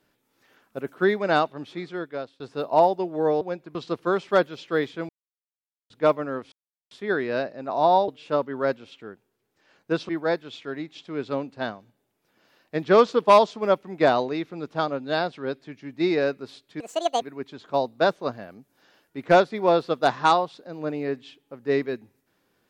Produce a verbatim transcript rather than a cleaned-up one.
A decree went out from Caesar Augustus that all the world went to. It was the first registration as governor of Syria, and all shall be registered. This will be registered, each to his own town. And Joseph also went up from Galilee, from the town of Nazareth to Judea, the, to the city of David, which is called Bethlehem, because he was of the house and lineage of David.